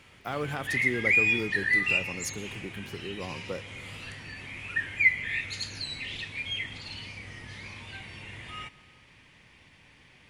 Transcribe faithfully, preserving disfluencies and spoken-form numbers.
I would have to do like a really big deep dive on this because I could be completely wrong, but